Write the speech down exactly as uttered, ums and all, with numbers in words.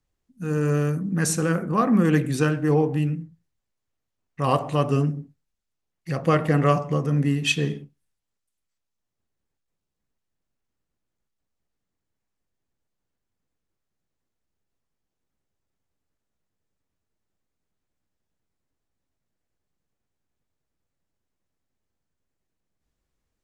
Ee, Mesela var mı öyle güzel bir hobin, rahatladın, yaparken rahatladığın bir şey?